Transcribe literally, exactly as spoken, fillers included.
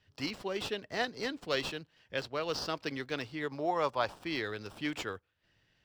deflation and inflation, as well as something you're going to hear more of, I fear, in the future,